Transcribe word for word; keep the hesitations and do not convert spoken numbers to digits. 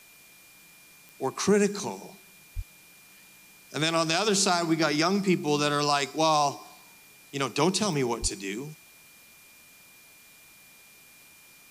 or critical. And then on the other side, we got young people that are like, well, you know, don't tell me what to do.